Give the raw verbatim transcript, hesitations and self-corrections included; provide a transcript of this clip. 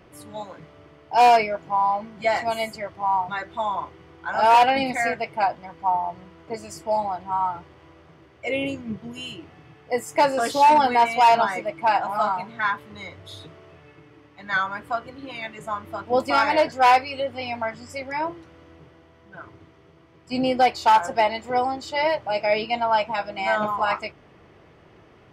swollen. Oh, your palm? Yes. It went into your palm. My palm. I don't, oh, I don't even see the cut in your palm. Because it's swollen, huh? It didn't even bleed. It's because it's swollen, that's why I don't like see the cut, a huh? fucking half an inch. And now my fucking hand is on fucking Well, do you fire. want me to drive you to the emergency room? No. Do you need, like, shots of Benadryl and shit? Like, are you gonna, like, have an anaphylactic...